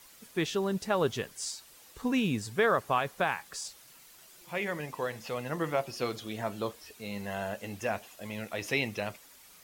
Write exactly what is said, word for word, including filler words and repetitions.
Artificial intelligence. Please verify facts. Hi, Herman and Corin. So in a number of episodes we have looked in uh, in depth. I mean, I say in depth